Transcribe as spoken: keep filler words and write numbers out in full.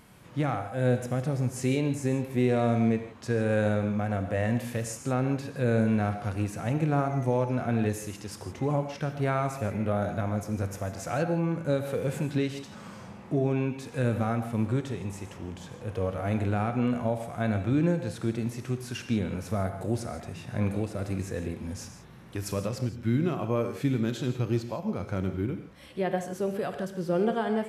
Ja, äh, zweitausendzehn sind wir mit äh, meiner Band Festland äh, nach Paris eingeladen worden, anlässlich des Kulturhauptstadtjahrs. Wir hatten da damals unser zweites Album äh, veröffentlicht und äh, waren vom Goethe-Institut äh, dort eingeladen, auf einer Bühne des Goethe-Instituts zu spielen. Es war großartig, ein großartiges Erlebnis. Jetzt war das mit Bühne, aber viele Menschen in Paris brauchen gar keine Bühne. Ja, das ist irgendwie auch das Besondere an der